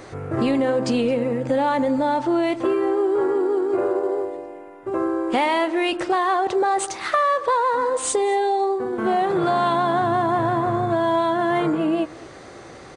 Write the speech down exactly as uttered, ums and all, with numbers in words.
You know, dear, that I'm in love with you. Every cloud must have a silver lining.